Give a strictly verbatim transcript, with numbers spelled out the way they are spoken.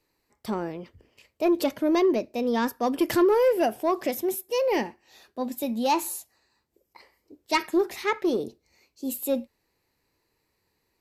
tone. Then Jack remembered. Then he asked Bob to come over for Christmas dinner. Bob said yes. Jack looked happy. He said,